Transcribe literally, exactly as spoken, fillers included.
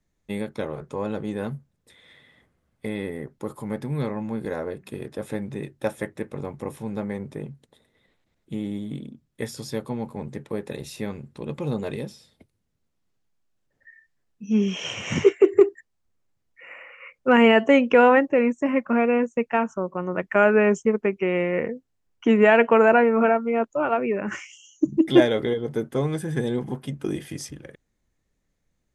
amiga, claro, de toda la vida, eh, pues comete un error muy grave que te afecte, te afecte, perdón, profundamente y esto sea como que un tipo de traición, ¿tú lo perdonarías? Y imagínate en qué momento viniste a escoger ese caso cuando te acabas de decirte que quisiera recordar a mi mejor amiga toda la vida. Claro, claro, te todo en ese escenario un poquito difícil. eh.